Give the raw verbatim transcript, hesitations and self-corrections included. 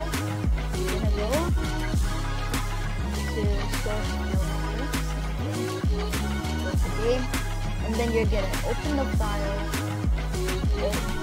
You're gonna go to start the game, and then you're gonna open the file.